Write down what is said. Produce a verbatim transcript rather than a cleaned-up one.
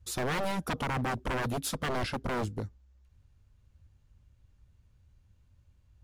Голосование, которое будет проводиться по нашей просьбе.